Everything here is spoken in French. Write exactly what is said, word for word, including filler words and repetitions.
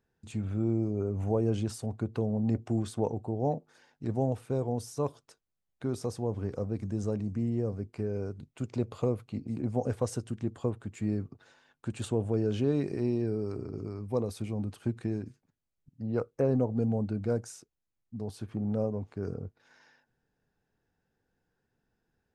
Tu veux voyager sans que ton époux soit au courant, ils vont faire en sorte que ça soit vrai, avec des alibis, avec euh, toutes les preuves qui, ils vont effacer toutes les preuves que tu es, que tu sois voyagé et euh, voilà ce genre de truc. Et il y a énormément de gags dans ce film-là, donc euh,